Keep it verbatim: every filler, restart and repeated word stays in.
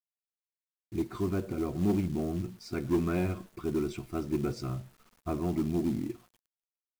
Les crevettes alors moribondes s'agglomèrent près de la surface des bassins, avant de mourir.